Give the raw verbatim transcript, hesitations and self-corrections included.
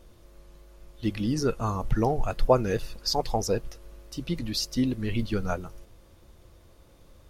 L'église a un plan à trois nefs sans transept, typique du style méridional.